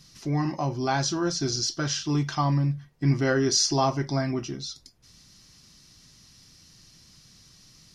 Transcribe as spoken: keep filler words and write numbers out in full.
form of Lazarus is especially common in various Slavic languages.